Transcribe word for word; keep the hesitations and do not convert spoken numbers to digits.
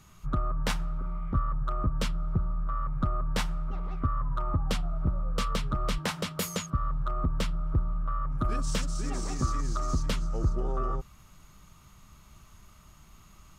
This is a world.